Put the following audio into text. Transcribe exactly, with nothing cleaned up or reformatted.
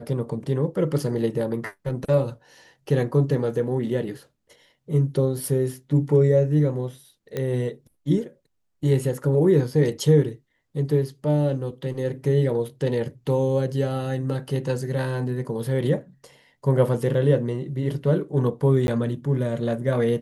que no continuó, pero pues a mí la idea me encantaba, que eran con temas de mobiliarios. Entonces tú podías, digamos, eh, ir y decías como, uy, eso se ve chévere. Entonces, para no tener que, digamos, tener todo allá en maquetas grandes de cómo se vería, con gafas de realidad me- virtual uno podía manipular las gavetas